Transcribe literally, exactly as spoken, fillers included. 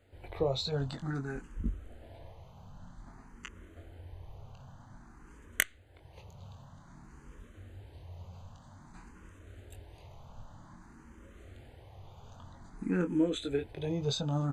across there to get rid of that. You got most of it, but I need this another